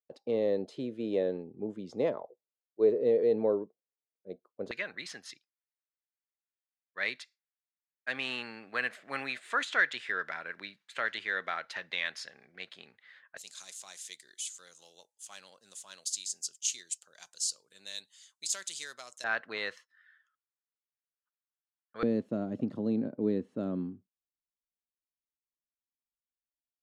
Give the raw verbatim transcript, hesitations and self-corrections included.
in T V and movies now, with in more like once again recency, right? I mean, when it when we first started to hear about it, we started to hear about Ted Danson making, I think, high five figures for the final in the final seasons of Cheers per episode, and then we start to hear about that with with uh, I think Helena with um